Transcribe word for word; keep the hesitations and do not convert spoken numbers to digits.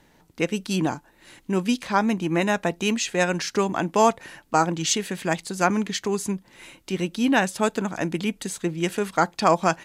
Der Regina. Nur wie kamen die Männer bei dem schweren Sturm an Bord? Waren die Schiffe vielleicht zusammengestoßen? Die Regina ist heute noch ein beliebtes Revier für Wracktaucher,